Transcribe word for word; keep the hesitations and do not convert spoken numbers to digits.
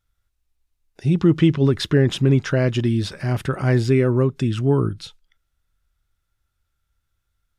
The Hebrew people experienced many tragedies after Isaiah wrote these words.